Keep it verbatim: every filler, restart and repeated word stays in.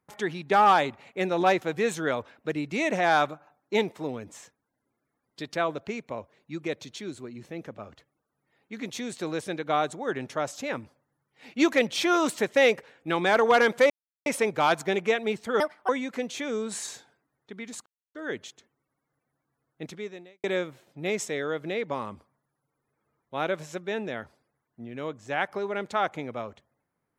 after he died in the life of Israel, but he did have influence to tell the people, you get to choose what you think about. You can choose to listen to God's word and trust him. You can choose to think, no matter what I'm facing, God's going to get me through. Or you can choose to be discouraged and to be the negative naysayer of Nabal. A lot of us have been there, and you know exactly what I'm talking about.